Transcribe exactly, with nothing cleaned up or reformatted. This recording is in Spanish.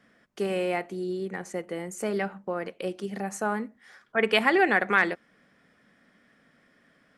que a ti, no sé, te den celos por X razón, porque es algo normal.